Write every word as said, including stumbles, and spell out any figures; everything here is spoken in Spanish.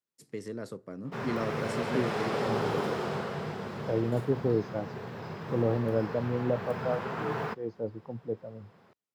espese la sopa, ¿no? Y la otra sí es frita. Hay una que se deshace. Por lo general también la papa se deshace completamente.